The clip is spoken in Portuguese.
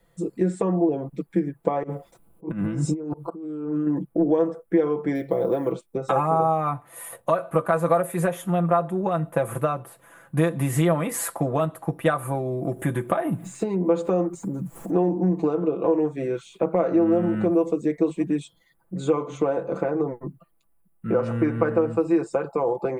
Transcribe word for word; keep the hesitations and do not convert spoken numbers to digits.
Eu só me lembro do PewDiePie porque uhum. diziam que um, o Ant copiava o PewDiePie, lembras-te dessa altura? Ah, por acaso agora fizeste-me lembrar do Ant, é verdade. De, diziam isso? Que o Ant copiava o, o PewDiePie? Sim, bastante. Não, não te lembras? Ou não vias? Epá, eu lembro hum. quando ele fazia aqueles vídeos de jogos ra- random. Eu acho que o PewDiePie também fazia, certo? Ou tenho